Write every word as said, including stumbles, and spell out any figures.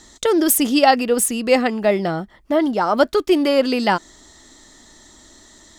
ಇಷ್ಟೊಂದ್ ಸಿಹಿಯಾಗಿರೋ ಸೀಬೆಹಣ್ಣ್‌ಗಳ್ನ ನಾನ್ ಯಾವತ್ತೂ ತಿಂದೇ ಇರ್ಲಿಲ್ಲ!